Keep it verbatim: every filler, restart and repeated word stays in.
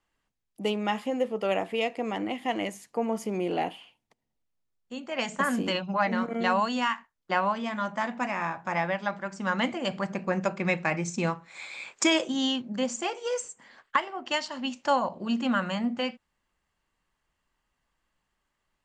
de imagen de fotografía que manejan es como similar. Qué interesante. Así. Bueno, la Ujú. voy a, la voy a anotar para, para verla próximamente y después te cuento qué me pareció. Che, y de series, algo que hayas visto últimamente